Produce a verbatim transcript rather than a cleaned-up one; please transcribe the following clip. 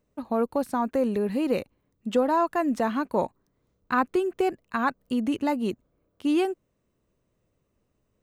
ᱦᱚᱲᱠᱚ ᱥᱟᱣᱛᱮ ᱞᱟᱹᱲᱦᱟᱹᱭ ᱨᱮ ᱡᱚᱲᱟᱣ ᱟᱠᱟᱱ ᱡᱟᱦᱟᱸ ᱠᱚ ᱟᱸᱛᱤᱧᱚᱛᱮᱫ ᱟᱫ ᱤᱫᱤᱜ ᱞᱟᱹᱜᱤᱫ ᱠᱤᱭᱟᱹᱝ